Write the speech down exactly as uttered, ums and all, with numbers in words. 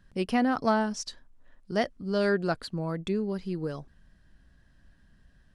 They cannot last. Let Lord Luxmore do what he will.